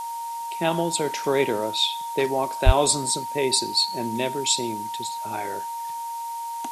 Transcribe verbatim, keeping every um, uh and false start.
Camels are traitorous. They walk thousands of paces and never seem to tire.